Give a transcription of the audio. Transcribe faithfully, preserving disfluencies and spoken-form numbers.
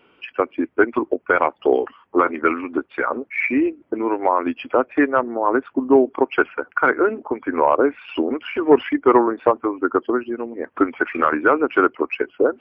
licitație pentru operator la nivel județean și în urma licitației ne-am ales cu două procese, care în continuare sunt și vor fi pe rolul instanțelor judecătorești din România. Când se finalizează acele procese,